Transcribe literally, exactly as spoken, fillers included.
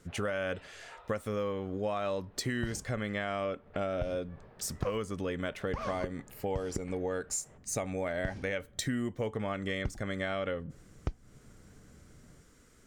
Dread, Breath of the Wild two's coming out, uh, supposedly Metroid Prime four is in the works somewhere. They have two Pokemon games coming out, a